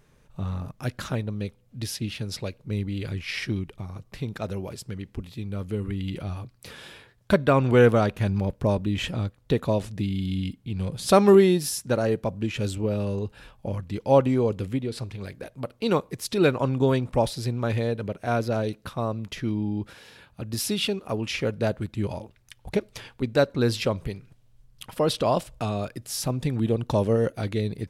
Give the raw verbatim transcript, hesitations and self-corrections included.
uh, I kind of make decisions like maybe I should uh, think otherwise, maybe put it in a very uh, cut down wherever I can more publish, uh, take off the you know summaries that I publish as well, or the audio or the video, something like that. But you know it's still an ongoing process in my head, but as I come to a decision, I will share that with you all. Okay, with that, let's jump in. First off, uh, it's something we don't cover. Again, it